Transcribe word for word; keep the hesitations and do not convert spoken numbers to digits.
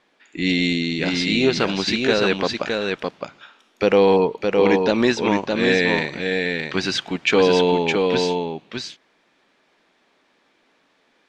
y así, o sea, así, música, o sea, de, música papá. de papá. Pero, pero ahorita mismo, ahorita mismo eh, eh, pues escucho, pues, escucho, pues, pues